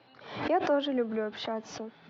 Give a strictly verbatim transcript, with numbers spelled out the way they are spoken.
Я тоже люблю общаться.